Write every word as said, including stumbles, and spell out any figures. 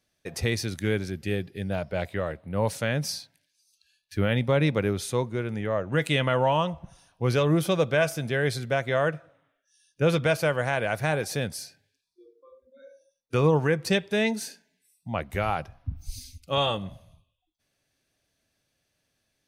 it tastes as good as it did in that backyard. No offense to anybody, but it was so good in the yard. Ricky, am I wrong? Was El Russo the best in Darius's backyard? That was the best I ever had it. I've had it since. The little rib tip things? Oh, my God. Um,